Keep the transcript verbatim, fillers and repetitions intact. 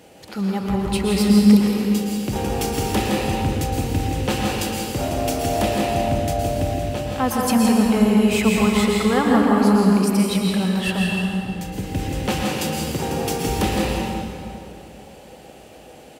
Что у меня получилось внутри. А затем добавляю еще больше глэма розовым блестящим карандашом.